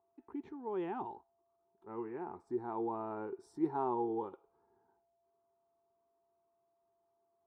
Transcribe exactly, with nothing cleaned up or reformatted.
Creature Royale. Oh yeah, see how uh, see how